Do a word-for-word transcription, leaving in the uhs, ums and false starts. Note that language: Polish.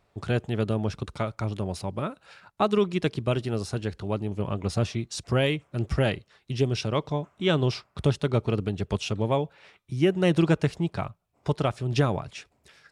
konkretnie wiadomość pod ka- każdą osobę, a drugi taki bardziej na zasadzie, jak to ładnie mówią anglosasi, spray and pray. Idziemy szeroko i Janusz, ktoś tego akurat będzie potrzebował. I jedna i druga technika potrafią działać.